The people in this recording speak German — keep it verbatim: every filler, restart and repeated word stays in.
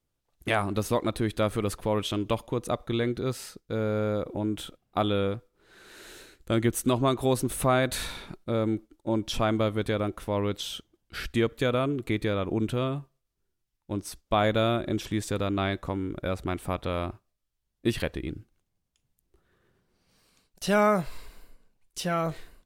Ja, und das sorgt natürlich dafür, dass Quaritch dann doch kurz abgelenkt ist äh, und alle, dann gibt es nochmal einen großen Fight ähm, und scheinbar wird ja dann Quaritch, stirbt ja dann, geht ja dann unter und Spider entschließt ja dann, nein, komm, er ist mein Vater, ich rette ihn. Tja, tja.